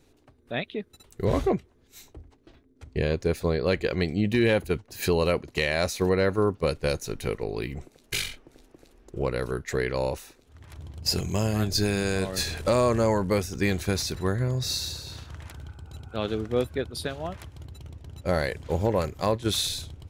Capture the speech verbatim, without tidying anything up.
Thank you. You're welcome. Yeah, definitely. Like, I mean, you do have to fill it up with gas or whatever, but that's a totally pff, whatever trade-off. So mine's at... Oh, no, we're both at the infested warehouse. No, did we both get the same one? All right. Well, hold on. I'll just...